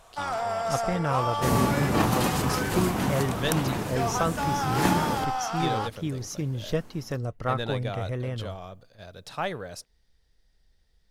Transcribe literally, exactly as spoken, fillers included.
Appena la vendi el saltis luna oficio, kiu sin jetis en la brakojn de Heleno.